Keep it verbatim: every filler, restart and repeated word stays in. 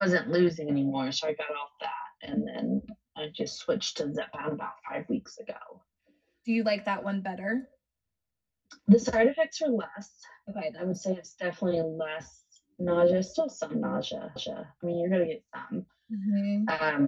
wasn't losing anymore, so I got off that, and then I just switched to Zepbound about five weeks ago. Do you like that one better? The side effects are less. Okay, I would say it's definitely less nausea. Still some nausea. I mean, you're gonna get some. Mm-hmm. Um,